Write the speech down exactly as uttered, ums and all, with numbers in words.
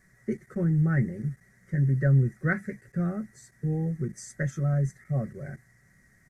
Bitcoin mining can be done with graphic cards or with specialized hardware.